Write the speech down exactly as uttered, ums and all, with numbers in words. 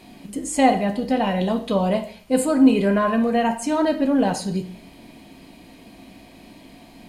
serve a tutelare l'autore e fornire una remunerazione per un lasso di